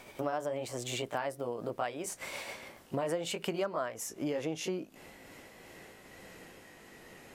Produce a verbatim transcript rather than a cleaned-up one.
maiores agências digitais do, do país, mas a gente queria mais, e a gente